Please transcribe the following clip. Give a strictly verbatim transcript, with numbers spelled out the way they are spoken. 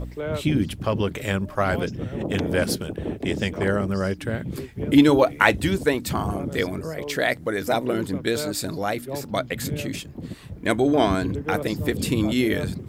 huge public and private investment. Do you think they're on the right track? You know what? I do think, Tom, they're on the right track. But as I've learned in business and life, it's about execution. Number one, I think fifteen years,